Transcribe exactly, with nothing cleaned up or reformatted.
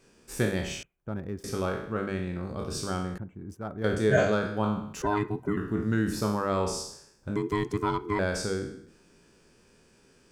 Finnish than it is to like Romanian or other surrounding countries. Is that the idea yeah. that like one tribal group would move somewhere else and they develop there? So